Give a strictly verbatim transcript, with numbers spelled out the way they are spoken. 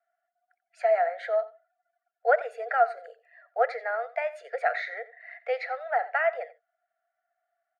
萧亚文说，我得先告诉你，我只能待几个小时，得乘晚八点。